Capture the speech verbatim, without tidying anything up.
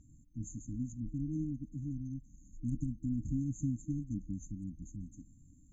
El socialismo italiano era un núcleo esencial del pensamiento sánchez.